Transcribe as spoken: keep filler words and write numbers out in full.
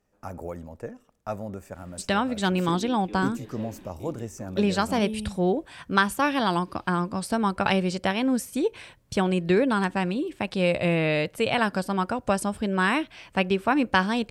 agroalimentaire avant de faire un master. Justement, vu que j'en ai mangé longtemps, et tu commences par redresser un magasin. Les gens ne savaient plus trop. Ma sœur, elle en, elle en consomme encore. Elle est végétarienne aussi. Puis on est deux dans la famille. Fait que, euh, tu sais, elle en consomme encore poisson, fruits de mer. Fait que des fois, mes parents étaient